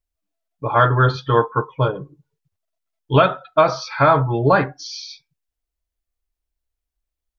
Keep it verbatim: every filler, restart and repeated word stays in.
The hardware store proclaimed, "Let us have lights!"